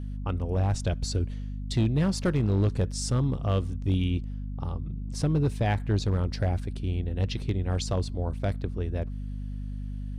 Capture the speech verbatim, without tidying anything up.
on the last episode, to now starting to look at some of the um, some of the factors around trafficking and educating ourselves more effectively that